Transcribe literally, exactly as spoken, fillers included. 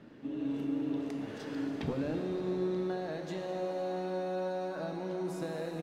ولما جاء موسى